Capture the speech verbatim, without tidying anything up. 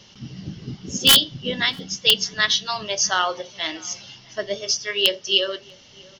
See United States National Missile Defense for the history of D O D.